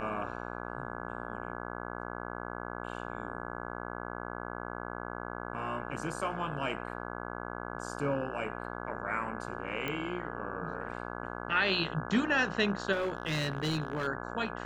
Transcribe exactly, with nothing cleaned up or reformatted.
Um, is this someone, like, still, like, around today, or? I do not think so, and they were quite